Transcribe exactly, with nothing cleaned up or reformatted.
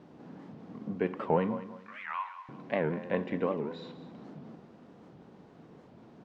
Bitcoin, and N T dollars.